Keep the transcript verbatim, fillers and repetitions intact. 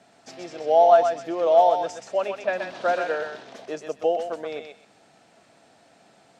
Skis and walleyes and do it all, and this twenty ten Predator is the boat for me.